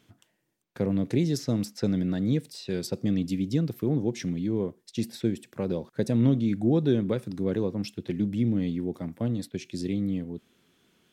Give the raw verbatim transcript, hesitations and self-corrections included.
коронакризисом, с ценами на нефть, с отменой дивидендов, и он, в общем, ее с чистой совестью продал. Хотя многие годы Баффет говорил о том, что это любимая его компания с точки зрения вот